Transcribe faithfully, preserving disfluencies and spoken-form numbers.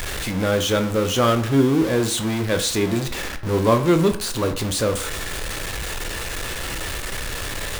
recognized Jean Valjean, who, as we have stated, no longer looked like himself.